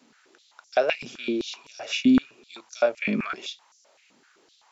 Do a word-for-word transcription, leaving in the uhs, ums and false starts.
I like Hiyashi Yuka very much.